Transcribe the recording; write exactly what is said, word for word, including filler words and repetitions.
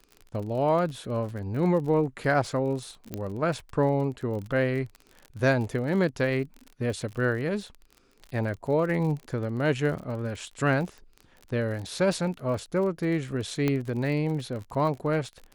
The lords of innumerable castles were less prone to obey than to imitate their superiors, and according to the measure of their strength, their incessant hostilities received the names of conquest